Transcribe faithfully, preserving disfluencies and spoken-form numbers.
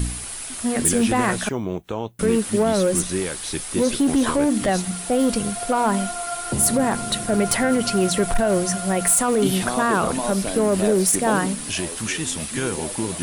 Glancing back, brief woes, will he behold them fading fly, swept from eternity's repose like sullying cloud from pure blue sky.